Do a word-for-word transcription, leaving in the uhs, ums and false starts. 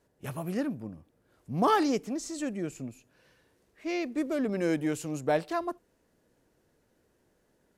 Yapabilirim bunu. Maliyetini siz ödüyorsunuz. He, bir bölümünü ödüyorsunuz belki ama